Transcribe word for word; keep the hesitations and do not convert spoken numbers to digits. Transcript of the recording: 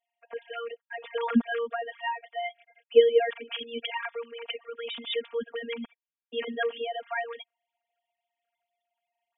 episode, I'm so unsettled by the fact that Heliar continued to have romantic relationships with women, even though he had a violent